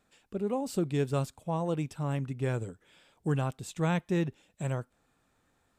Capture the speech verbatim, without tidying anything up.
but it also gives us quality time together. We're not distracted, and our